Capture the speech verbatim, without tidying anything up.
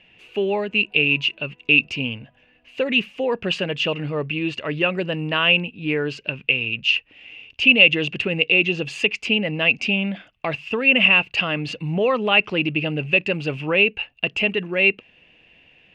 for the age of eighteen. thirty-four percent of children who are abused are younger than nine years of age. Teenagers between the ages of sixteen and nineteen are three and a half times more likely to become the victims of rape, attempted rape,